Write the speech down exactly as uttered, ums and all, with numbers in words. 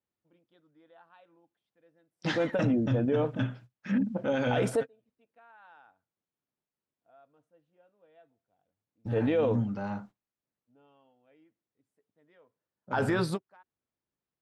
o brinquedo dele é a Hilux trezentos e cinquenta mil, entendeu? Uhum. Aí você tem que ficar uh, massageando o ego, cara. Entendeu? Aí não dá. Não, aí, entendeu? Uhum. Às vezes o cara